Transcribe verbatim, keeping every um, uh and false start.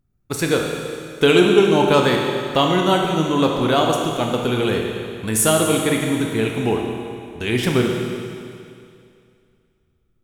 പ്രേക്ഷകർ, തെളിവുകൾ നോക്കാതെ തമിഴ്നാട്ടിൽ നിന്നുള്ള പുരാവസ്തു കണ്ടെത്തലുകളെ നിസ്സാരവൽക്കരിക്കുന്നത് കേൾക്കുമ്പോൾ ദേഷ്യം വരും.